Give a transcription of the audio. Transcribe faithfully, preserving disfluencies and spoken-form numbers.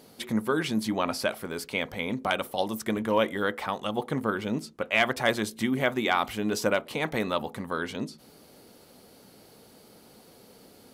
Conversions you want to set for this campaign. By default, it's going to go at your account level conversions, but advertisers do have the option to set up campaign level conversions.